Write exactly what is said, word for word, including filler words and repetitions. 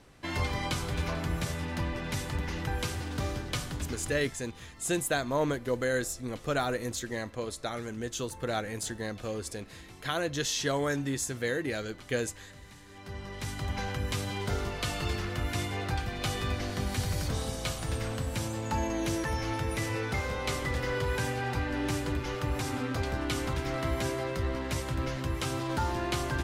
mistakes. And since that moment, Gobert's, you know, put out an Instagram post, Donovan Mitchell's put out an Instagram post, and kind of just showing the severity of it, because